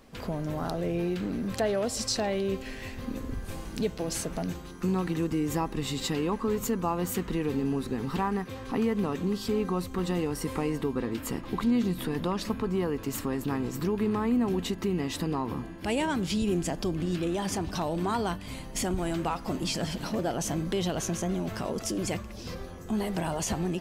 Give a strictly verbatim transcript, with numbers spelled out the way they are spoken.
Ali taj osjećaj je poseban. Mnogi ljudi iz Zaprešića i okolice bave se prirodnim uzgojem hrane, a jedna od njih je i gospođa Josipa iz Dubravice. U knjižnicu je došla podijeliti svoje znanje s drugima i naučiti nešto novo. Pa ja vam živim za to bilje. Ja sam kao mala sa mojom bakom išla, hodala sam, bežala sam za njom kao cuzak. Ona je brala samo